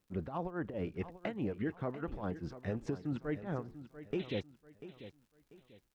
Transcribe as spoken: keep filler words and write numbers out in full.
At a dollar a day, if any of your covered appliances and systems break down, H S